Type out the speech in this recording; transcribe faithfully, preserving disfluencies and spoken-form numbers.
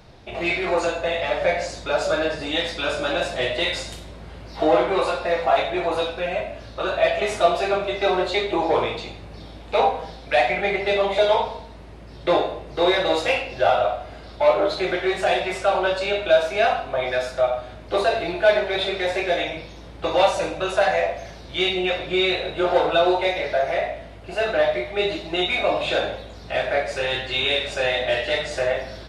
Three भी हो सकते हैं F x plus minus D x plus minus H x, four भी हो सकते हैं, फाइव भी हो सकते हैं, मतलब एटलीस्ट कम से कम कितने होने चाहिए, टू होने चाहिए। तो ब्रैकेट में कितने फंक्शन हो, दो, दो या दो से ज्यादा, और उसके बिटवीन साइन किसका होना चाहिए, प्लस या माइनस का। तो सर इनका डिफरेंशियल कैसे करेंगे, तो बहुत सिंपल सा है, ये ये जो फॉर्मूला वो क्या कहता है कि सर ब्रैकेट में जितने भी फंक्शन एफ एक्स है, जी एक्स है, एच एक्स है,